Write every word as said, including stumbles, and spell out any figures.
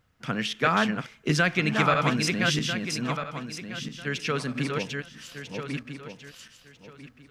punish. God is not going to give up on this nation. There's chosen people.